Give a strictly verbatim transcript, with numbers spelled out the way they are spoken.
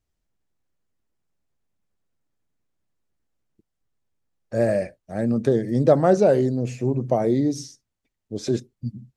É, aí não tem, ainda mais aí no sul do país, vocês